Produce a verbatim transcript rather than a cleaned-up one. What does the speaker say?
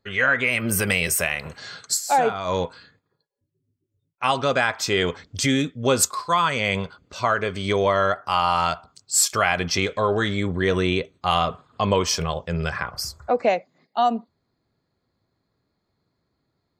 Your game's amazing. So right. I'll go back to, do was crying part of your uh, strategy, or were you really uh, emotional in the house? Okay. Um,